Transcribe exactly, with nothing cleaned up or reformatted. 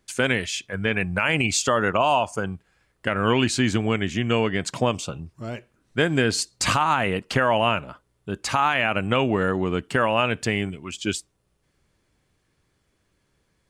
finish. And then in ninety started off and got an early season win, as you know, against Clemson. Right. Then this tie at Carolina, the tie out of nowhere with a Carolina team that was just